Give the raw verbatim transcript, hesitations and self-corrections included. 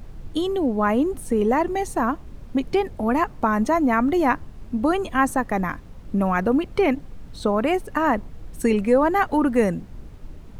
ᱤᱧ wine seller ᱢᱮᱥᱟ ᱢᱤᱫᱴᱟᱝ ᱚᱲᱟᱜ ᱯᱟᱸᱡᱟ ᱧᱟᱢ ᱨᱮᱭᱟᱜ ᱵᱟᱹᱧ ᱟᱸᱥ ᱟᱠᱟᱱᱟ ᱼ ᱱᱚᱶᱟ ᱫᱚ ᱢᱤᱫᱴᱟᱝ ᱥᱚᱨᱮᱥ ᱟᱨ ᱥᱤᱞᱜᱟᱹᱣᱟᱱᱟᱜ ᱩᱨᱜᱟᱹᱱ ᱾